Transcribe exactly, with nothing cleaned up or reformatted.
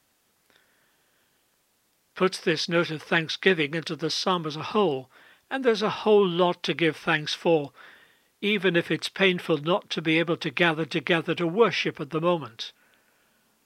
Put this note of thanksgiving into the psalm as a whole, and there's a whole lot to give thanks for, even if it's painful not to be able to gather together to worship at the moment.